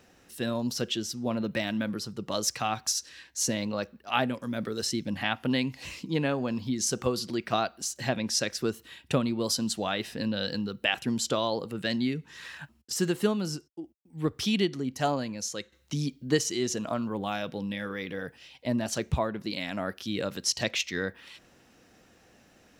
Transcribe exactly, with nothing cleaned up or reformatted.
film, such as one of the band members of the Buzzcocks saying like, I don't remember this even happening, you know, when he's supposedly caught having sex with Tony Wilson's wife in a, in the bathroom stall of a venue. So the film is repeatedly telling us like the this is an unreliable narrator, and that's like part of the anarchy of its texture.